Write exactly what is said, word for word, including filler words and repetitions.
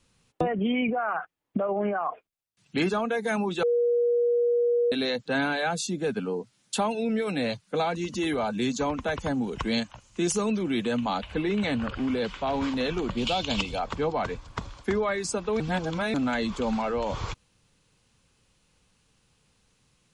ကြီးကသုံးယောက်လေကြောင်းတိုက်ခိုက်မှုကြောင့်လည်းဒဏ်ရာရရှိခဲ့တယ်လို့ချောင်းဦးမြို့နယ်ကလားကြီးကျေးရွာလေကြောင်းတိုက်ခိုက်မှုအတွင်းသေဆုံးသူတွေထဲမှာကလေးငယ်နှစ်ဦးလည်းပါဝင်တယ်လို့ဒေသခံတွေကပြောပါတယ်ဖေဖော်ဝါရီ ၁၃ ရက်နေ့နံနက်နာရီကျော်မှာတော့